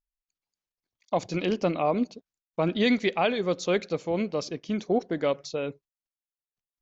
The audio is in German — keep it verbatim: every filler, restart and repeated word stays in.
Auf den Elternabend waren irgendwie alle überzeugt davon, dass ihr Kind hochbegabt sei.